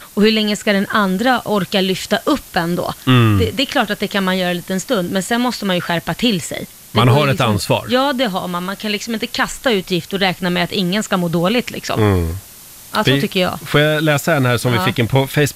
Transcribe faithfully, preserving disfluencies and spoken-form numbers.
Och hur länge ska den andra orka lyfta upp en då? Mm. Det, det är klart att det kan man göra en liten stund, men sen måste man ju skärpa till sig. Det man har liksom, ett ansvar. Ja, det har man. Man kan liksom inte kasta ut gift och räkna med att ingen ska må dåligt liksom. Mm. Ja, så tycker jag. Får jag läsa en här som ja. vi fick in på Facebook?